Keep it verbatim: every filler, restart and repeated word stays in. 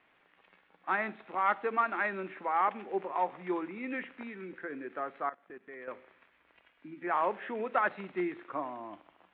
Einst fragte man einen Schwaben, ob er auch Violine spielen könne. Da sagte der, ich glaub schon, dass ich das kann.